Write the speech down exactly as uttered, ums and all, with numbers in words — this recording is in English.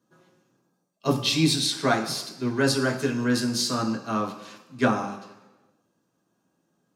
of Jesus Christ, the resurrected and risen Son of God.